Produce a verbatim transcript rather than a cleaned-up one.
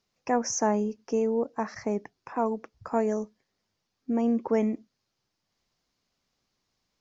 Gawsai giw achub pawb coil maengwyn.